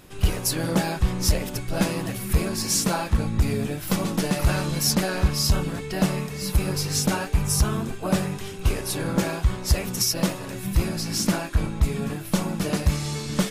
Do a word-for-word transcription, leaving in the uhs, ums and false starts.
Kids are out, safe to play, and it feels just like a beautiful day. Cloudless sky, summer days, feels just like it's some way. Kids are out, safe to say that it feels just like a beautiful day.